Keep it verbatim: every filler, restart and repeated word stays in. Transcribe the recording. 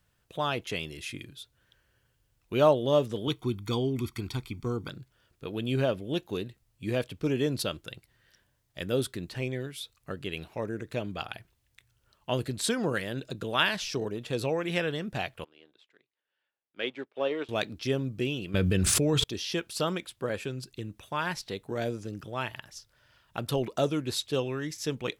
supply chain issues. We all love the liquid gold of Kentucky bourbon, but when you have liquid, you have to put it in something, and those containers are getting harder to come by. On the consumer end, a glass shortage has already had an impact on the industry. Major players like Jim Beam have been forced to ship some expressions in plastic rather than glass. I'm told other distilleries simply